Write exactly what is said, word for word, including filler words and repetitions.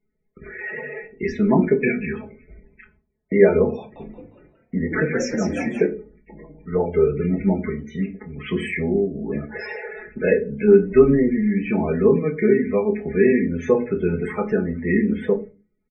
Et ce manque perdure. Et alors, il est très facile ensuite, lors de, de mouvements politiques ou sociaux, ou, euh, ben, de donner l'illusion à l'homme qu'il va retrouver une sorte de, de fraternité, une sorte